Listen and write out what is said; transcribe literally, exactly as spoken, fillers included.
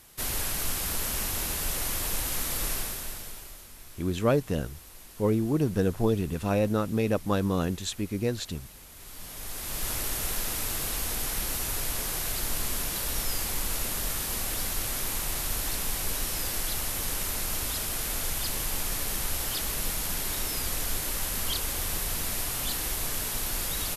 He was right then, for he would have been appointed if I had not made up my mind to speak against him.